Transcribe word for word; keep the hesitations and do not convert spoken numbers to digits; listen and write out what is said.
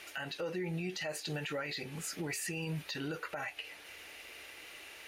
and other New Testament writings were seen to look back.